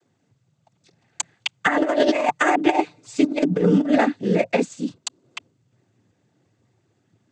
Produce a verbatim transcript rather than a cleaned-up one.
Alɔle aɖe si nye gbemu la le esi.